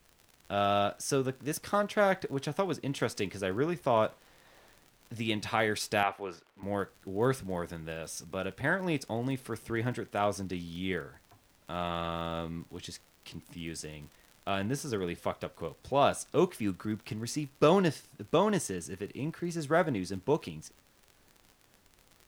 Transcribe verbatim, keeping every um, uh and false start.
Uh, so the, this contract, which I thought was interesting because I really thought the entire staff was more worth more than this, but apparently it's only for three hundred thousand dollars a year, um, which is confusing. Uh, and this is a really fucked up quote. Plus, Oakview Group can receive bonus bonuses if it increases revenues and bookings.